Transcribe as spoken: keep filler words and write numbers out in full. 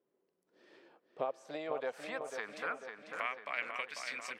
Papst Leo der vierzehnte. war beim Gottesdienst im